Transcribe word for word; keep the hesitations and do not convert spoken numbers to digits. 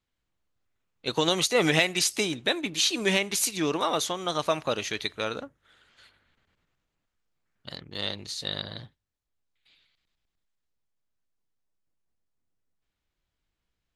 Ekonomist değil mi? Mühendis değil. Ben bir, bir şey mühendisi diyorum ama sonra kafam karışıyor tekrardan. Yani mühendis. he.